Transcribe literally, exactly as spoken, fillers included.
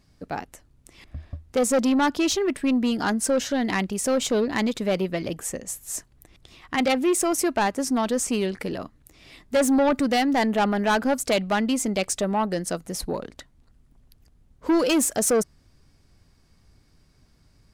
Psychopath. There's a demarcation between being unsocial and antisocial, and it very well exists. And every sociopath is not a serial killer. There's more to them than Raman Raghav's, Ted Bundy's and Dexter Morgan's of this world. Who is a sociopath?